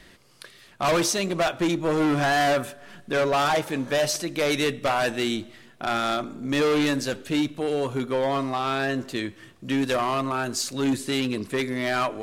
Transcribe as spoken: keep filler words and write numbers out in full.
I always think about people who have their life investigated by the uh, millions of people who go online to do their online sleuthing and figuring out